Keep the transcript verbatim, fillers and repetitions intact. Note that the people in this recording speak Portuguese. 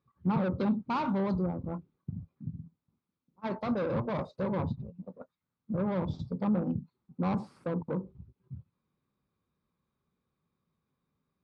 Não, eu tenho pavor de água. Ah, eu também, eu gosto, eu gosto. Eu gosto também. Nossa,